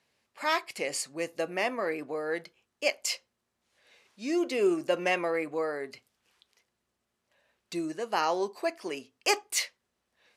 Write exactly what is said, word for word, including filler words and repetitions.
Practice with the memory word it. You do the memory word. Do the vowel quickly. It.